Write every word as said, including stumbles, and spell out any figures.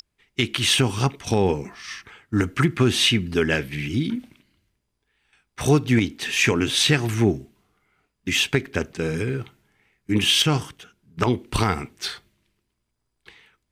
et qui se rapproche le plus possible de la vie, produite sur le cerveau du spectateur une sorte d'empreinte